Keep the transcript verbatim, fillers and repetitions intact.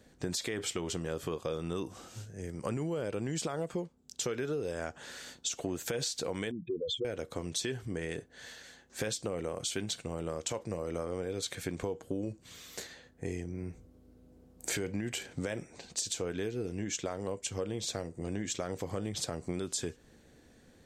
den skabslåge, som jeg havde fået revet ned. Øhm, og nu er der nye slanger på. Toilettet er skruet fast, og men det er svært at komme til med fastnøgler og svensknøgler og topnøgler, og hvad man ellers kan finde på at bruge. Øhm, ført nyt vand til toilettet, og ny slange op til holdningstanken, og ny slange fra holdningstanken ned til